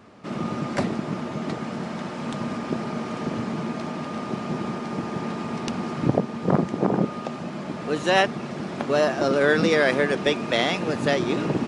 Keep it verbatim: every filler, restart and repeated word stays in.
Was that, well, earlier I heard a big bang? Was that you?